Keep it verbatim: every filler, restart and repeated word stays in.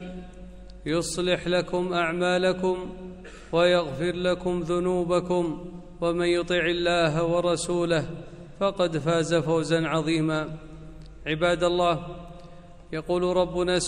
يصلح لكم أعمالكم ويغفر لكم ذنوبكم، ومن يطع الله ورسوله فقد فاز فوزا عظيما. عباد الله، يقول ربنا